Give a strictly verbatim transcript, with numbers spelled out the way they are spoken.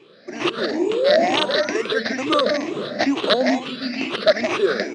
Enter to the moon. To all new D V Ds coming soon.